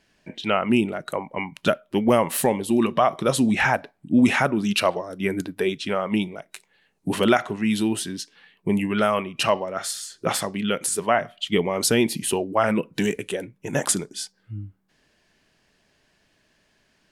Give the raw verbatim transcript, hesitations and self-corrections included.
Do you know what I mean? Like, I'm, I'm that the where I'm from is all about, because that's all we had. All we had was each other at the end of the day. Do you know what I mean? Like, with a lack of resources, when you rely on each other, that's that's how we learn to survive. Do you get what I'm saying to you? So why not do it again in excellence? Mm.